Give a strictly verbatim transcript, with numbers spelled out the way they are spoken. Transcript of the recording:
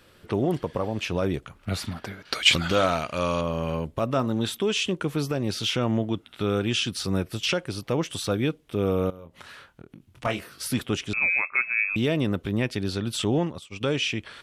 Это ООН по правам человека. Рассматривает, точно. Да. По данным источников, издания США могут решиться на этот шаг из-за того, что Совет, по их, с их точки зрения, влияние на принятие резолюции ООН, осуждающей